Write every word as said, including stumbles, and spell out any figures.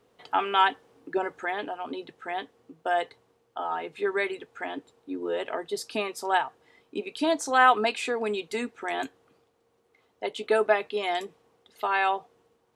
I'm not going to print. I don't need to print, but uh, if you're ready to print, you would, or just cancel out. If you cancel out, make sure when you do print that you go back in to File,